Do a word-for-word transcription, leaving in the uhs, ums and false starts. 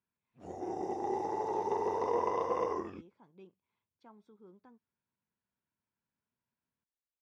Khẳng định trong xu hướng tăng